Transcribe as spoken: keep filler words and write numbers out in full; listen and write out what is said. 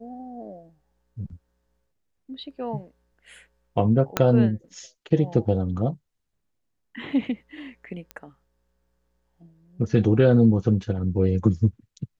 오. 음, 성시경 완벽한 곡은 캐릭터 어 변화인가? 그니까. 어. 요새 노래하는 모습 잘 안 보이고.